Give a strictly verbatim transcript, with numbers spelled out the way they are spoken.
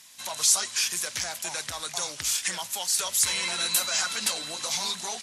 Sight is that path to that dollar dough. Am I fucked up saying that it never happened? No, will the hunger grow?